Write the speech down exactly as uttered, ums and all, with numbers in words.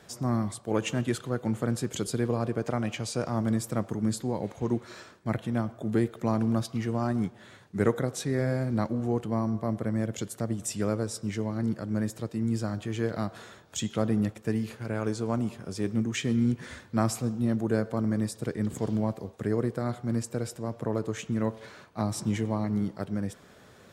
Na společné tiskové konferenci předsedy vlády Petra Nečase a ministra průmyslu a obchodu Martina Kuby k plánům na snižování byrokracie. Na úvod vám pan premiér představí cíle ve snižování administrativní zátěže a příklady některých realizovaných zjednodušení. Následně bude pan ministr informovat o prioritách ministerstva pro letošní rok a snižování administrativní